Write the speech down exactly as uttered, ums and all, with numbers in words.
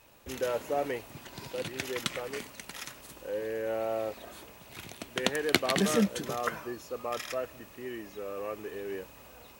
And uh, Sami, that Indian Sami, uh, they had a bomber, and now there's about five D P Rs uh, around the area.